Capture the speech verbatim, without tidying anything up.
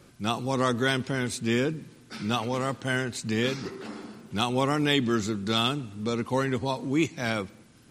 Not what our grandparents did, not what our parents did, not what our neighbors have done, but according to what we have